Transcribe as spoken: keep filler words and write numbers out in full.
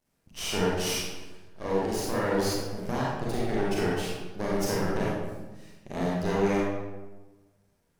church, oh, as far as that particular church that it's ever been. And uh,